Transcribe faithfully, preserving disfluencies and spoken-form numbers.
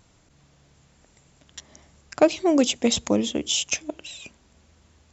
как я могу тебя использовать сейчас